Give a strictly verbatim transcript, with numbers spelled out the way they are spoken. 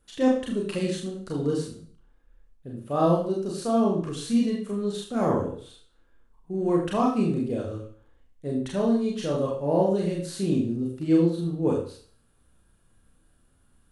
stepped to the casement to listen, and found that the sound proceeded from the sparrows, who were talking together and telling each other all they had seen in the fields and woods.